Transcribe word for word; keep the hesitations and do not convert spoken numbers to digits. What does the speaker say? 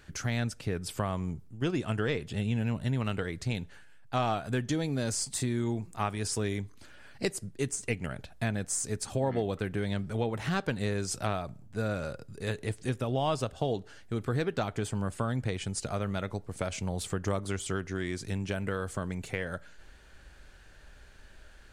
trans kids from really underage, and you know, anyone under eighteen. Uh, they're doing this to obviously, it's it's ignorant and it's it's horrible what they're doing. And what would happen is uh, the if if the laws uphold, it would prohibit doctors from referring patients to other medical professionals for drugs or surgeries in gender affirming care.